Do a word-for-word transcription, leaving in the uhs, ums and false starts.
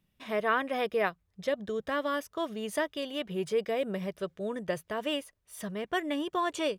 हैरान रह गया जब दूतावास को वीजा के लिए भेजे गए महत्वपूर्ण दस्तावेज समय पर नहीं पहुँचे।